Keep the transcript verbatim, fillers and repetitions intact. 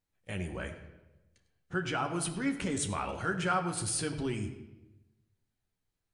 Anyway, her job was a briefcase model. Her job was to simply